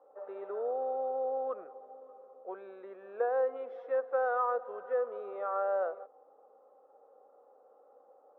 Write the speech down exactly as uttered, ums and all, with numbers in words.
قل لله الشفاعة جميعا